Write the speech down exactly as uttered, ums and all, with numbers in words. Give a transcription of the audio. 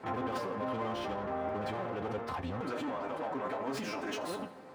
Personne, ne plus rien chien. Ouais, tu vois, la donne très bien. Nous avions un énorme en commun car moi aussi je chantais les chansons.